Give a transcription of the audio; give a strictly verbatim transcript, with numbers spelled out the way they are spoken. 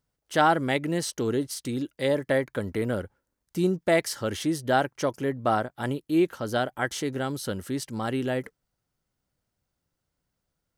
चार Magnus storage steel airtight container, तीन packs Hershey's dark chocolate bar आनी एक हजार आठशें ग्राम सनफिस्ट मारी लायट